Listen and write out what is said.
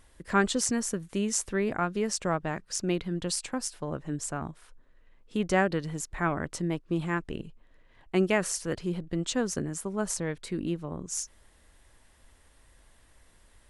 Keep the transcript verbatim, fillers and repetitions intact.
The consciousness of these three obvious drawbacks made him distrustful of himself. He doubted his power to make me happy, and guessed that he had been chosen as the lesser of two evils.